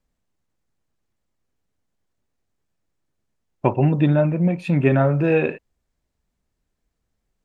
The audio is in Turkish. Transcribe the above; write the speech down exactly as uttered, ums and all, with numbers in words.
Kafamı dinlendirmek için genelde